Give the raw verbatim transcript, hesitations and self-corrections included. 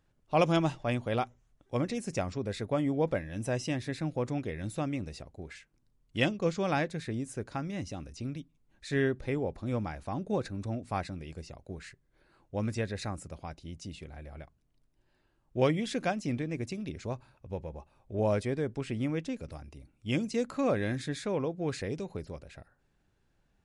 好了，朋友们，欢迎回来。我们这次讲述的是关于我本人在现实生活中给人算命的小故事。严格说来，这是一次看面相的经历，是陪我朋友买房过程中发生的一个小故事。我们接着上次的话题继续来聊聊。我于是赶紧对那个经理说，不不不，我绝对不是因为这个断定，迎接客人是售楼部谁都会做的事儿。